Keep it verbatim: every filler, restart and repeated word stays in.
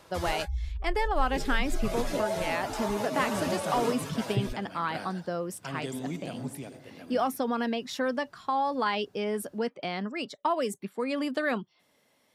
the way. And then a lot of times people forget to move it back. So just always keeping an eye on those types of things. You also want to make sure the call light is within reach. Always, before you leave the room,